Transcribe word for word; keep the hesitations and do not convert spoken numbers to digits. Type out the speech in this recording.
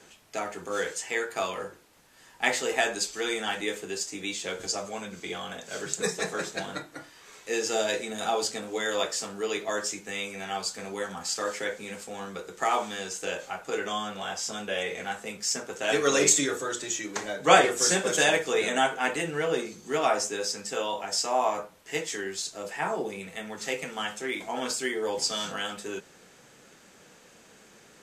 Doctor Burritt's hair color. I actually had this brilliant idea for this T V show because I've wanted to be on it ever since the first one. Is, uh, you know, I was going to wear like some really artsy thing, and then I was going to wear my Star Trek uniform, but the problem is that I put it on last Sunday, and I think sympathetically... It relates to your first issue we had. Right, sympathetically, and I, I didn't really realize this until I saw pictures of Halloween, and we're taking my three, almost three-year-old son around to